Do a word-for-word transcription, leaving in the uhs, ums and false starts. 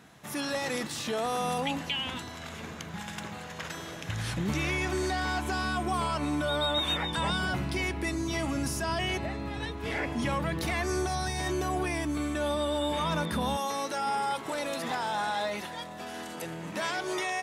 To let it show. And even as I wander, I'm keeping you in sight. You're a candle in the window on a cold dark winter's night. And I'm